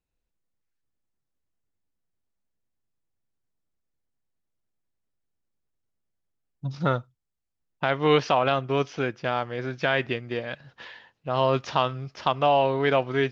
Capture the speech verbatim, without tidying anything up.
还不如少量多次的加，每次加一点点，然后尝尝到味道不对